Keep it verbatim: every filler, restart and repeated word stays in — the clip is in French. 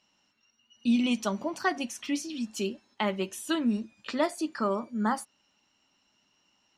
Il est en contrat d'exclusivité avec Sony Classical Masters.